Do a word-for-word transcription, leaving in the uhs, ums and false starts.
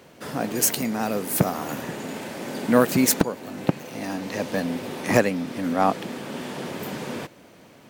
I just came out of uh, northeast Portland and have been heading en route